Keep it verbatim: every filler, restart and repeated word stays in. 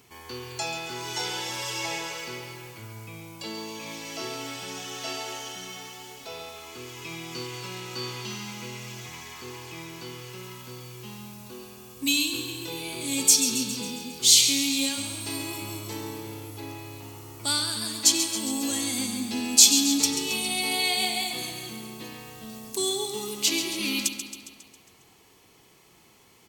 灭尽时有把酒问青天，不知